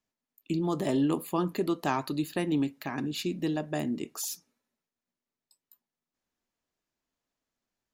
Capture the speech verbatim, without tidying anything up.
Il modello fu anche dotato di freni meccanici della Bendix.